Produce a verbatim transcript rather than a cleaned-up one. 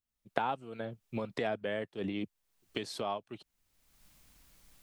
Rentável, né, manter aberto ali o pessoal, porque